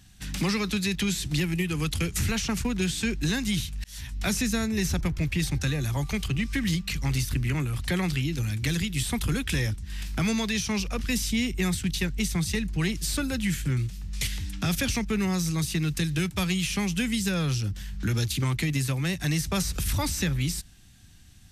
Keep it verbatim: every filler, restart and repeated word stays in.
Bonjour à toutes et tous, bienvenue dans votre Flash Info de ce lundi. À Cézanne, les sapeurs-pompiers sont allés à la rencontre du public en distribuant leur calendrier dans la galerie du centre Leclerc. Un moment d'échange apprécié et un soutien essentiel pour les soldats du feu. À Fère-Champenoise, l'ancien hôtel de Paris change de visage. Le bâtiment accueille désormais un espace France Service